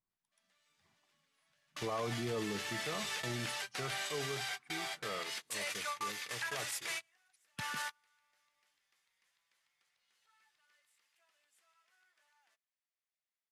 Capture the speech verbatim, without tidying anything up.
Claudia Lotito owns just over two-thirds of the shares of Lazio.